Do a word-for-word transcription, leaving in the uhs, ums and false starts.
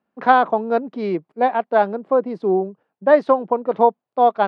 ค่าของเงินกีบและอัตราเงินเฟ้อที่สูงได้ส่งผลกระทบต่อการ